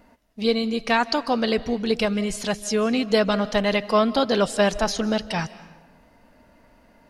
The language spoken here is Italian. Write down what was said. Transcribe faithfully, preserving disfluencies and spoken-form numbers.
Viene indicato come le pubbliche amministrazioni debbano tenere conto dell'offerta sul mercato.